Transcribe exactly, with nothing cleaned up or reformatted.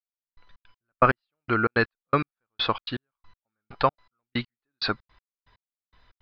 L'apparition de l'honnête homme fait ressortir, en même temps, l'ambiguïté de sa position.